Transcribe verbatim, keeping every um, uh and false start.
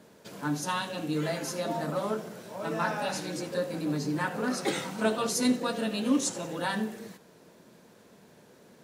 amb sang, amb violència, amb terror, amb actes fins i tot inimaginables, però que els cent quatre minuts que veuran